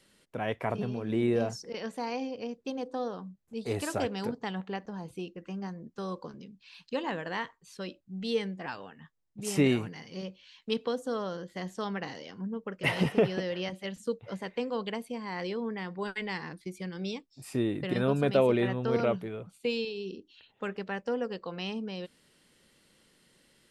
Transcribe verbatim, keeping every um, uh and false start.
trae carne Sí, molida. es, eh, o sea, es- es- tiene todo. Y que creo que me Exacto. gustan los platos así, que tengan todo con... Yo la verdad soy bien dragona, bien Sí, dragona. Eh, mi esposo se asombra, digamos, ¿no? Porque me dice que yo debería ser sub... O sea, tengo, gracias a Dios, una buena fisionomía, sí, pero mi tiene un esposo me dice, para metabolismo muy todo lo... rápido. Sí, porque para todo lo que comes me